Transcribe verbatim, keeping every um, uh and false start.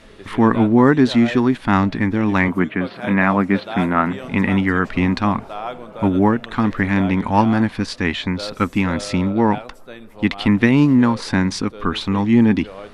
for a word is usually found in their languages analogous to none in any European tongue, a word comprehending all manifestations of the unseen world, yet conveying no sense of personal unity.